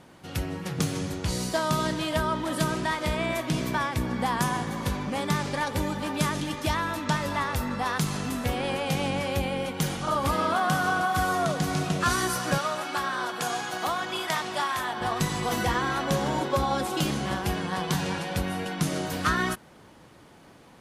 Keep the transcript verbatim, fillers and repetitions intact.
Το όνειρό μου ζωντανεύει πάντα με ένα τραγούδι, μια γλυκιά μπαλάντα. Ναι, oh, oh, άσπρο μαύρο όνειρα κάνω, κοντά μου πως γυρνάς.